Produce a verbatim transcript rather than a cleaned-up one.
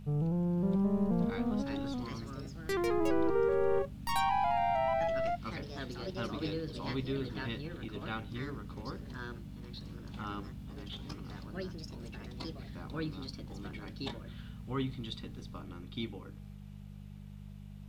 Alright, let's do this one. Okay, that'll be good. That'll be good. So all we do is we hit either down here, record. Um, um, or you can just hit this button on the keyboard. Or you can just hit this button on the keyboard. Or you can just hit this button on the keyboard.